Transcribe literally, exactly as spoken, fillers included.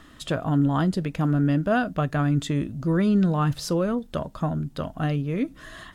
online to become a member by going to green life soil dot com dot a u.